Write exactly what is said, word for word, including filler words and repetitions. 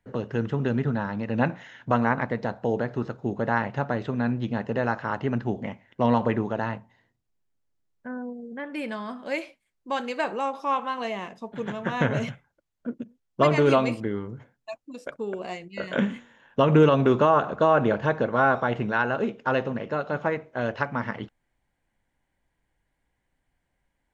เปิดเทอมช่วงเดือนมิถุนายนไงดังนั้นบางร้านอาจจะจัดโปร back to school ก็ได้ถ้าไปช่วงนั้นหญิงอาจจะได้ราคาที่มันถูกไงลองลองไปดูก็ได้เออนั่นดีเนาะเอ้ยบอลนี้แบบรอบคอบมากเลยอ่ะขอบคุณมากๆเลย ลไม่องดูงั้นหญิงไม่คิด ลองดู back to school อะไรเนี่ยลองดูลองดูก็ก็เดี๋ยวถ้าเกิดว่าไปถึงร้านแล้วเอ้ยอะไรตรงไหนก็ค่อยๆเอ่อทักมาหาอีก